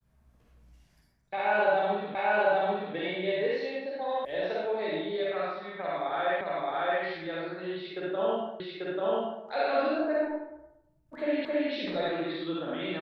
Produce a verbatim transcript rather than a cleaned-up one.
Cara, tá muito bem. E é desse jeito que você falou. Essa correria pra cima e pra baixo, e às vezes a gente fica tão, a gente fica tão. Às vezes até porque a gente, porque a gente daquilo que estuda também, né?